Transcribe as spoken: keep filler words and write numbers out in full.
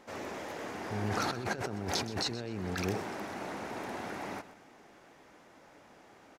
うん、かかり方も気持ちがいいもんね。